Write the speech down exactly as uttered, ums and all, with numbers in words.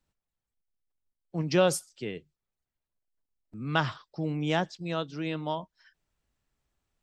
اونجاست که محکومیت میاد روی ما